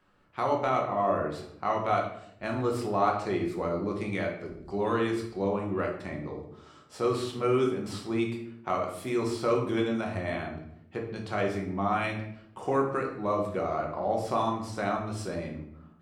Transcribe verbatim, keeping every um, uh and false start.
How about ours? How about endless lattes while looking at the glorious glowing rectangle? So smooth and sleek, how it feels so good in the hand. Hypnotizing mind, corporate love God, all songs sound the same.